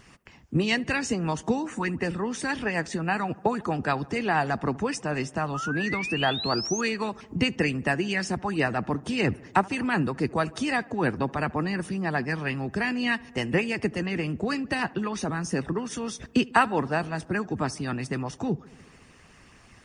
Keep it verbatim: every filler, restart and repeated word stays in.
Mientras, en Moscú, fuentes rusas reaccionaron hoy con cautela a la propuesta de Estados Unidos del alto al fuego de treinta días apoyada por Kiev, afirmando que cualquier acuerdo para poner fin a la guerra en Ucrania tendría que tener en cuenta los avances rusos y abordar las preocupaciones de Moscú.